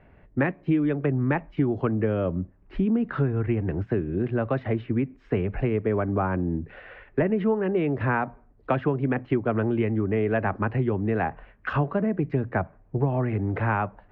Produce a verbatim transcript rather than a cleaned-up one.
แมทธิวยังเป็นแมทธิวคนเดิมที่ไม่เคยเรียนหนังสือแล้วก็ใช้ชีวิตเสเพลไปวันๆและในช่วงนั้นเองครับก็ช่วงที่แมทธิวกำลังเรียนอยู่ในระดับมัธยมนี่แหละเขาก็ได้ไปเจอกับลอเรนครับ